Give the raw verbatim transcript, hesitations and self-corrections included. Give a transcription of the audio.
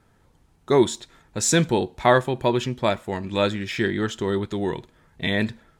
Ghost, a simple, powerful publishing platform that allows you to share your story with the world. And